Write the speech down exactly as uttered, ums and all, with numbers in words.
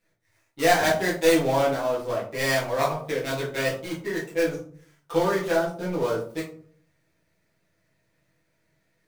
Yeah, after day one, I was like, damn, we're off to another bad year because Corey Johnston was six.